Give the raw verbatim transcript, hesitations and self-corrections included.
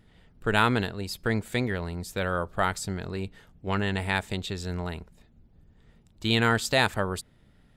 predominantly spring fingerlings that are approximately one and a half inches in length. D N R staff are